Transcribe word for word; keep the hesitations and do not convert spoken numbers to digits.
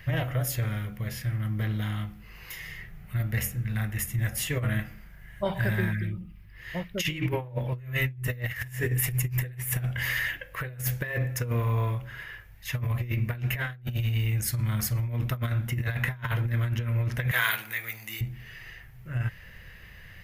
Ma la Croazia può essere una bella, una bella destinazione. Ho capito, Eh, ho capito. cibo, ovviamente, se, se ti interessa quell'aspetto, diciamo che i Balcani, insomma, sono molto amanti della carne, mangiano molta carne, quindi... eh,